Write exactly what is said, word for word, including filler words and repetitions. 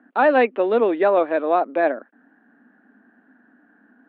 I like the little yellowhead a lot better.